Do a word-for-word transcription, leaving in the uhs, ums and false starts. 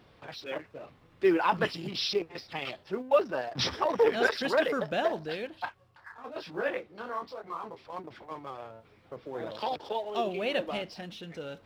Actually, dude, I bet you he shit his pants. Who was that? Oh, dude, that was Christopher Riddick. Bell, dude. Oh, that's Riddick. No, no, I'm talking about I'm before, I'm before, I'm, uh, before you. Oh, way to pay attention to